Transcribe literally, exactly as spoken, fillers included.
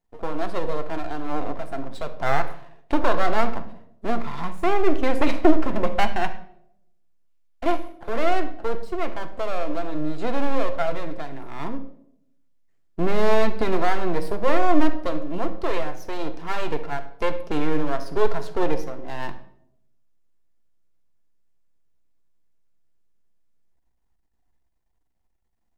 こうなしであのお母さんもおっしゃったとかがなんかなんかはっせんえんできゅうせんえんとかでえこれこっちで買ったらにじゅうドルぐらい買えるみたいなねえっていうのがあるんで、そこをもっともっと安いタイで買ってっていうのはすごい賢いですよね。